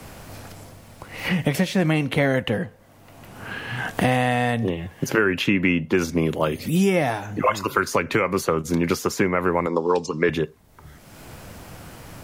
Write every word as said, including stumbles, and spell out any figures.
Especially the main character. And yeah, it's very chibi Disney-like. Yeah. You watch the first, like, two episodes and you just assume everyone in the world's a midget.